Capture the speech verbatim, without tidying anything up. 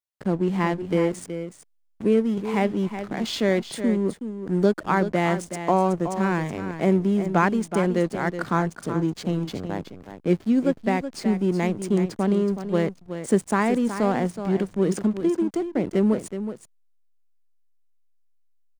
because we have this really heavy pressure to look our best all the time, and these body standards are constantly changing. Like, if you look back to the nineteen twenties, what society saw as beautiful is completely different than what